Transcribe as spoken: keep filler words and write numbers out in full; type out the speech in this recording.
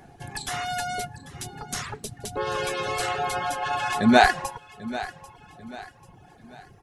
And that, and that, and that.